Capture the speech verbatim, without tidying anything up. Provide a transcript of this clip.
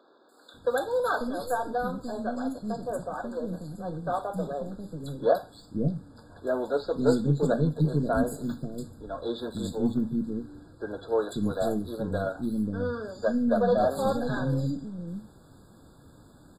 So one thing about snow crab though is that like it's like their body is like it's all about the legs. Yeah. Yeah. Yeah. Well, there's some there's people that eat the inside. You know, Asian people. They're notorious for that. Even the mm. that that. What is it called? Um,